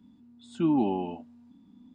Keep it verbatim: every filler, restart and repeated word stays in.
suo